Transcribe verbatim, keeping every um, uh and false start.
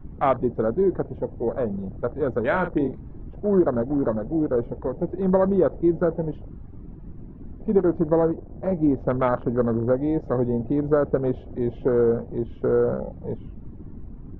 átvételed őket, és akkor ennyi. Tehát ez a játék, és újra, meg újra, meg újra, és akkor, tehát én valami ilyet képzeltem, és kiderült, hogy valami egészen máshogy van az az egész, ahogy én képzeltem, és, és, és, és, és